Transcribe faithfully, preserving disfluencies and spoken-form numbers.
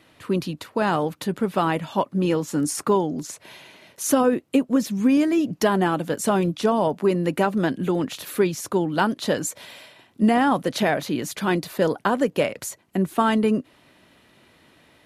twenty twelve to provide hot meals in schools. So it was really done out of its own job when the government launched free school lunches. Now the charity is trying to fill other gaps and finding